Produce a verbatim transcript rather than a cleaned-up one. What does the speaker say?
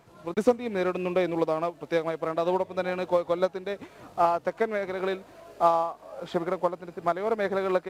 പ്രതിസന്ധിയും നേരിടുന്നുണ്ട് എന്നുള്ളതാണ് പ്രത്യേകമായി പറയേണ്ടത്. അതോടൊപ്പം തന്നെയാണ് കൊല്ലത്തിന്റെ തെക്കൻ മേഖലകളിൽ ക്ഷമിക്കണം കൊല്ലത്തിന്റെ മലയോര മേഖലകളിലൊക്കെ